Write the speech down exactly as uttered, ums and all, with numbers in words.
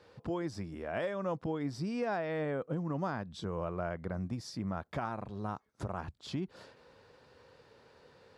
Poesia, è una poesia, è, è un omaggio alla grandissima Carla Fracci.